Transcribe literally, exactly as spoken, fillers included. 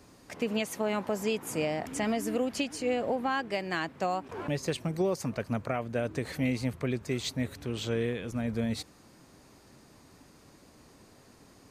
aktywnie swoją pozycję. Chcemy zwrócić uwagę na to. My jesteśmy głosem tak naprawdę tych więźniów politycznych, którzy znajdują się